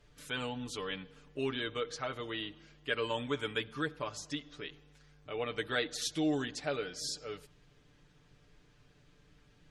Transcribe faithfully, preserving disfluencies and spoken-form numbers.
films or in audiobooks, however we get along with them, they grip us deeply. Uh, one of the great storytellers of